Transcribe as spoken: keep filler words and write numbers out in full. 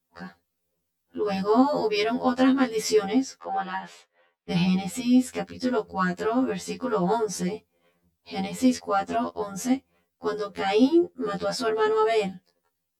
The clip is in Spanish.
Luego hubieron otras maldiciones, como las de Génesis capítulo cuatro, versículo once. Génesis cuatro, once. Cuando Caín mató a su hermano Abel,